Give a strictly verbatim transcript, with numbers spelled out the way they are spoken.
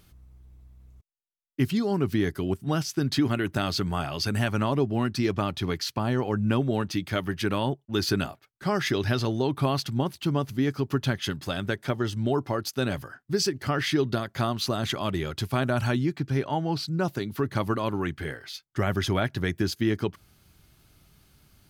If you own a vehicle with less than two hundred thousand miles and have an auto warranty about to expire or no warranty coverage at all, listen up. CarShield has a low-cost month-to-month vehicle protection plan that covers more parts than ever. Visit carshield.com slash audio to find out how you could pay almost nothing for covered auto repairs. Drivers who activate this vehicle